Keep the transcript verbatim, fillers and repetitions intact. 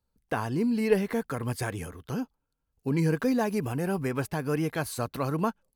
तालिम लिइरहेका कर्मचारीहरू त उनीहरूकै लागि भनेर व्यवस्था गरिएका सत्रहरूमा